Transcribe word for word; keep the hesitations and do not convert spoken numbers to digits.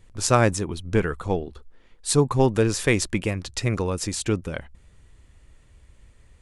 Besides, it was bitter cold, so cold that his face began to tingle as he stood there.